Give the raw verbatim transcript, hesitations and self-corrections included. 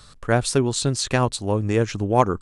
Perhaps they will send scouts along the edge of the water